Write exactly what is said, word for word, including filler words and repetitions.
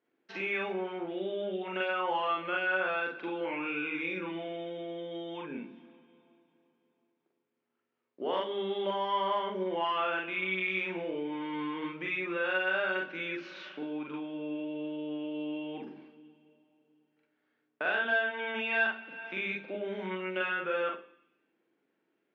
تُسِرُّونَ وَمَا تُعْلِنُونَ وَاللَّهُ عَلِيمٌ بِذَاتِ الصُّدُورِ أَلَمْ يَأْتِكُمْ نَبَأُ